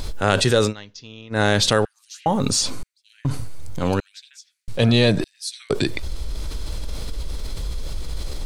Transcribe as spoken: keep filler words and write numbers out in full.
uh, twenty nineteen, I started working with Schwann's. And, we're and yeah, so